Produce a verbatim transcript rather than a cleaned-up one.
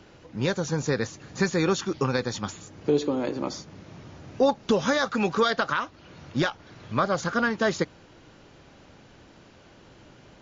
宮田先生です。先生、よろしくお願いいたします。よろしくお願いします。おっと、早くも加えたか。いや、まだ魚に対して